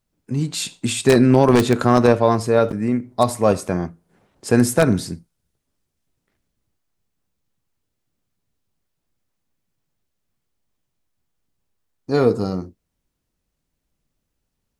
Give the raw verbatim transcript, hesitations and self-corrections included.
Hiç işte Norveç'e, Kanada'ya falan seyahat edeyim asla istemem. Sen ister misin? Evet abi.